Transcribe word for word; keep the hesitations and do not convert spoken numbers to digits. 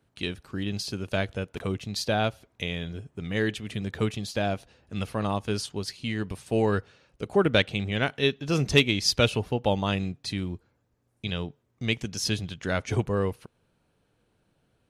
give credence to the fact that the coaching staff and the marriage between the coaching staff and the front office was here before the quarterback came here. And it, it doesn't take a special football mind to, you know, make the decision to draft Joe Burrow for